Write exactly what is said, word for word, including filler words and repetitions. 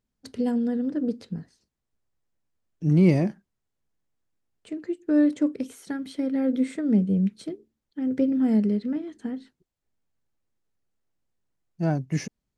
planlarım da bitmez. Niye? Çünkü hiç böyle çok ekstrem şeyler düşünmediğim için yani benim hayallerime yeter. Yani